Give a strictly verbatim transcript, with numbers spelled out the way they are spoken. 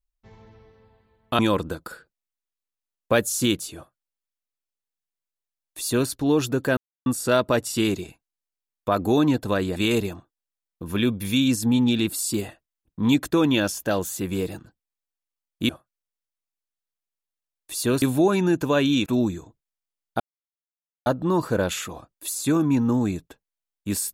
Мёрдок. Под сетью. Все сплошь до конца потери. Погоня твоя, верим. В любви изменили все. Никто не остался верен. И все войны твои тую. Одно хорошо, все минует. И